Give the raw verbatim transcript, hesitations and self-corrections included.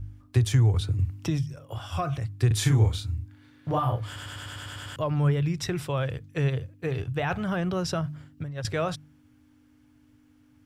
Det er tyve år siden. Det, hold da. Det er tyve år siden. Wow. Og må jeg lige tilføje, øh, øh, verden har ændret sig, men jeg skal også